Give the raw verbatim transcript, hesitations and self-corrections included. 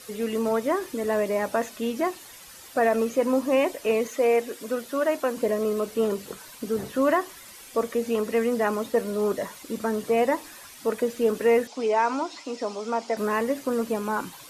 Yuli Moya, de la vereda Pasquilla. Para mí ser mujer es ser dulzura y pantera al mismo tiempo. Dulzura porque siempre brindamos ternura y pantera porque siempre descuidamos y somos maternales con lo que amamos.